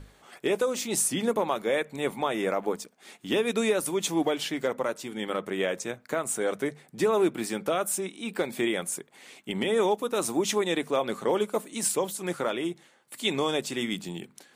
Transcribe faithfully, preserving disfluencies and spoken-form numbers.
Это очень сильно помогает мне в моей работе. Я веду и озвучиваю большие корпоративные мероприятия, концерты, деловые презентации и конференции. Имею опыт озвучивания рекламных роликов и собственных ролей в кино и на телевидении.